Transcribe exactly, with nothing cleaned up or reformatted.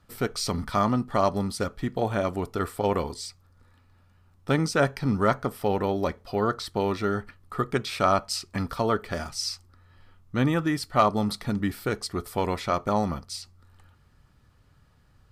fix some common problems that people have with their photos. Things that can wreck a photo like poor exposure, crooked shots, and color casts. Many of these problems can be fixed with Photoshop Elements.